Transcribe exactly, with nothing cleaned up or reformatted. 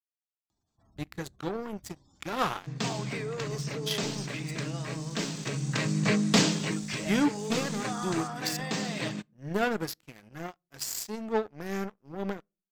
Because going to God is the change. You cannot do it yourself. None of us can. Not a single man, woman,